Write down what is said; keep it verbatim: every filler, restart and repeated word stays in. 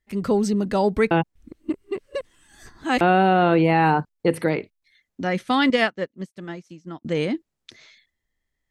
and calls him a gold brick. Uh, oh, yeah. It's great. They find out that Mister Macy's not there.